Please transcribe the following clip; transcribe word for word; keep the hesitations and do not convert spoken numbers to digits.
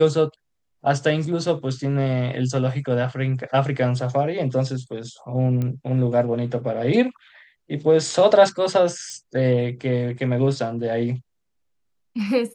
Incluso, hasta incluso pues tiene el zoológico de Africa- African Safari, entonces pues un, un lugar bonito para ir. Y pues otras cosas eh, que, que me gustan de ahí.